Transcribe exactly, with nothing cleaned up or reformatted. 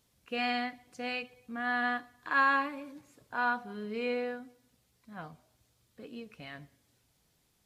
Can't take my eyes off of you. Oh, but you can.